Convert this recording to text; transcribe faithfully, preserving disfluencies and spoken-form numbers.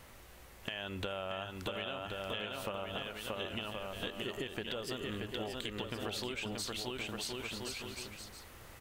And, uh, and let me know if, uh, if, uh, you know, if it doesn't, we'll keep looking for solutions, for solutions, for solutions.